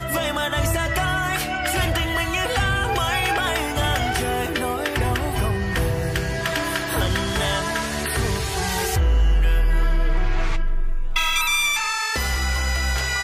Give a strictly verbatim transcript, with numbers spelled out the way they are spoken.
Vậy mà đành xa cách, chuyện tình mình như lá mây bay ngang trời, nỗi đau không đời, hận em không đời.